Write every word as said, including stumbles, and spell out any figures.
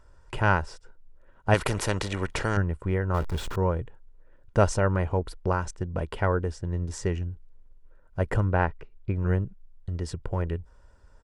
Cast, I have consented to return if we are not destroyed. Thus are my hopes blasted by cowardice and indecision. I come back, ignorant and disappointed.